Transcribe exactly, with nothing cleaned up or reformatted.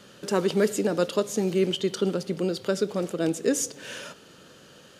Ich möchte es Ihnen aber trotzdem geben, steht drin, was die Bundespressekonferenz ist.